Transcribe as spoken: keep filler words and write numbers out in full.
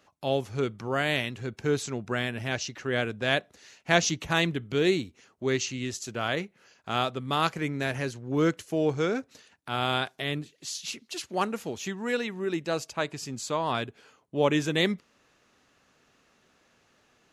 of her brand, her personal brand, and how she created that, how she came to be where she is today, uh, the marketing that has worked for her, uh, and she, just wonderful. She really, really does take us inside what is an empire.